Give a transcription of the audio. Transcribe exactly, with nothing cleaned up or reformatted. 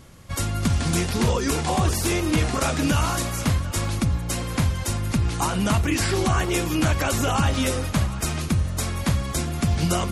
Метлою осень не прогнать, она пришла не в наказание. Нам